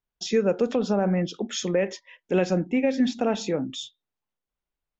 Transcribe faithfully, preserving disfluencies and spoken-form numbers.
de tots els elements obsolets de les antigues instal·lacions.